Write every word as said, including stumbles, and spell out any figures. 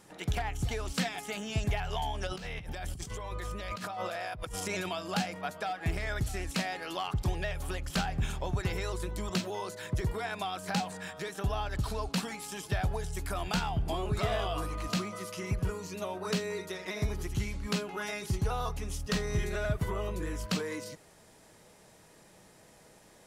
The cat still sad, and he ain't got long to live. That's the strongest neck collar I ever seen in my life. I thought Inheritance had it locked on Netflix. I over the hills and through the woods to grandma's house. There's a lot of cloaked creatures that wish to come out. Oh yeah, with it, cause we just keep losing our way. The aim is to keep you in range so y'all can stay. You're not from this place.